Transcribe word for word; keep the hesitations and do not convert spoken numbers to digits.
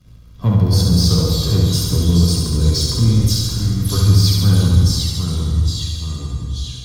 humbles himself, takes the lowest place, pleads for his friends.